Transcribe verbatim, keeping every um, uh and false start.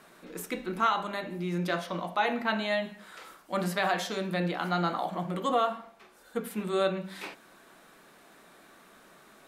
es gibt ein paar Abonnenten, die sind ja schon auf beiden Kanälen. Und es wäre halt schön, wenn die anderen dann auch noch mit rüber hüpfen würden.